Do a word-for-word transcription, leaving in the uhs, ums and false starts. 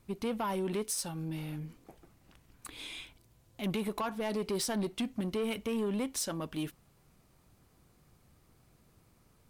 det var jo lidt som... Øh, det kan godt være, at det, det er sådan lidt dybt, men det, det er jo lidt som at blive